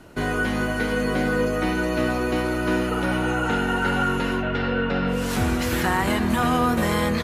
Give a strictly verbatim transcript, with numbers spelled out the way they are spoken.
If I had known then